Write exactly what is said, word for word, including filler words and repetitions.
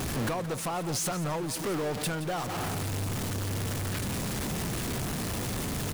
God the Father, Son, and Holy Spirit all turned out.